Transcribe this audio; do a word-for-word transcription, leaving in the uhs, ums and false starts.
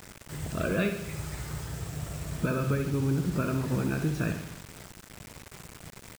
Alright. Bababayin ko muna para makuha natin side.